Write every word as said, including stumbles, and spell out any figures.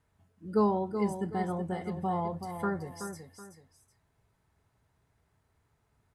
Gold, Gold is the metal is the that evolved, evolved furthest. furthest.